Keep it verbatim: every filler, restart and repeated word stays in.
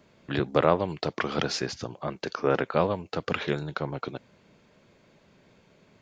лібералам та прогресистам, антиклерикалам та прихильникам економічної